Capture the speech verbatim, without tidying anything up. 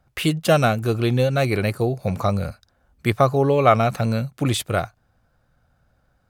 फिथ जाना गोग्लैनो नागिरनायखौ हमखाङो, बिफाखौल' लाना थाङो पुलिसफ्रा।